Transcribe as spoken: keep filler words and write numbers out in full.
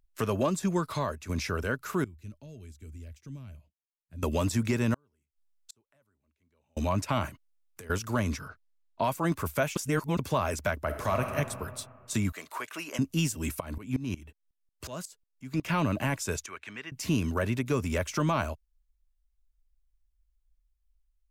For the ones who work hard to ensure their crew can always go the extra mile, and the ones who get in early so everyone can go home on time, there's Grainger, offering professional supplies backed by product experts so you can quickly and easily find what you need. Plus, you can count on access to a committed team ready to go the extra mile.